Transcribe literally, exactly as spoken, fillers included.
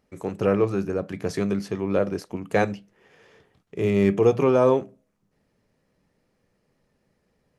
encontrarlos desde la aplicación del celular de Skullcandy. Eh, por otro lado,